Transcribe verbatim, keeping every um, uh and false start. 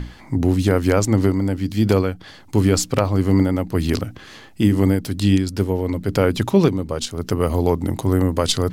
Був я в'язним, ви мене відвідали, був я спраглий, ви мене напоїли. І вони тоді здивовано питають, і коли ми бачили тебе голодним, коли ми бачили